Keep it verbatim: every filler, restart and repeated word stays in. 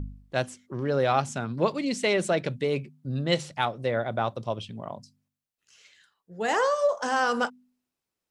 That's really awesome. What would you say is like a big myth out there about the publishing world? Well, um,